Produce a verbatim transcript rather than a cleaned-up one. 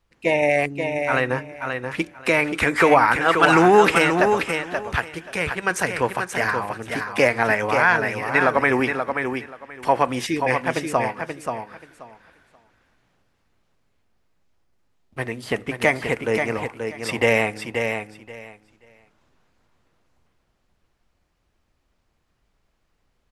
แกงอะไรนะอะไรนะพริกแกงแกงเขียวหวานเออมันรู้แค่แต่แต่ผัดพริกแกงที่มันใส่ถั่วฝักยาวมันพริกแกงอะไรวะอะไรเงี้ยนี่เราก็ไม่รู้อีกเราก็ไม่รู้อีกพอพอมีชื่อไหมถ้าเป็นซองถ้าเป็นซองมันถึงเขียนพริกแกงเผ็ดเลยเงี้ยหรอสีแดงสีแดงสีแดง